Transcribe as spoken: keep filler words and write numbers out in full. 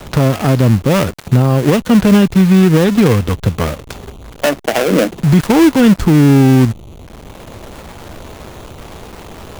Doctor Adam Burt. Now, welcome to N I T V Radio, Doctor Burt. Thanks for having me. Before we go into